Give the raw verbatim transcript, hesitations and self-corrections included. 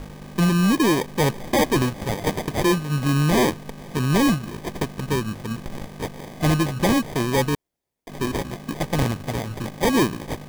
In the middle of a property tax, the citizens unite for many years to take the burden from it, and it is doubtful whether the economic balance is ever reached